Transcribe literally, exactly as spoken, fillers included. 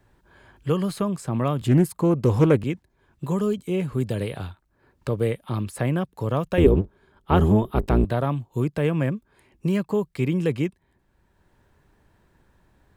ᱞᱚᱞᱚᱥᱚᱝ ᱥᱟᱢᱲᱟᱣ ᱡᱤᱱᱤᱥ ᱠᱚ ᱫᱚᱦᱚ ᱞᱟᱹᱜᱤᱫ ᱜᱚᱲᱚᱤᱪᱼᱮ ᱦᱩᱭ ᱫᱟᱲᱮᱭᱟᱜᱼᱟ, ᱛᱚᱵᱮ ᱟᱢ ᱥᱟᱭᱤᱱ ᱟᱯ ᱠᱚᱨᱟᱣ ᱛᱟᱭᱚᱢ ᱟᱨᱦᱚᱸ ᱟᱛᱟᱝ ᱫᱟᱨᱟᱢ ᱦᱩᱭ ᱛᱟᱭᱚᱢᱮᱢ ᱱᱤᱭᱟᱹ ᱠᱚ ᱠᱤᱨᱤᱧ ᱞᱟᱹᱜᱤᱫ